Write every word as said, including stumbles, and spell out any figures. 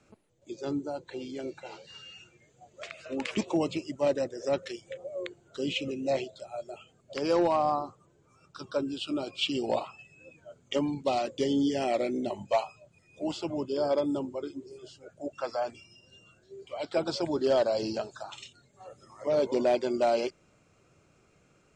idan za ka yi yanka ko duka wata ibada da za ka yi ka yi shi lillahi ta'ala. Da yawa kakan ji suna cewa in ba dan yaran nan ba ko saboda yaran nan bari in yi su ko kaza ne, to ai kaga saboda yara ya yanka baya da ladan laye